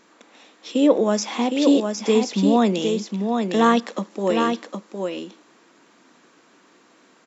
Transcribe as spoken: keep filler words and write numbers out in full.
He was happy, he was this, happy morning, this morning, like a boy. Like a boy.